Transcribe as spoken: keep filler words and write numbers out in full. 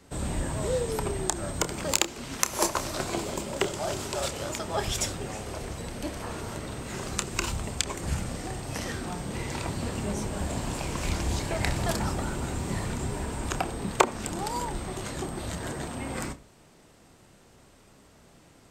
すごい人。